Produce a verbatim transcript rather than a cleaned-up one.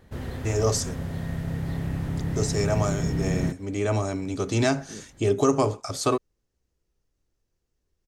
De doce. doce gramos de, de miligramos de nicotina y el cuerpo absorbe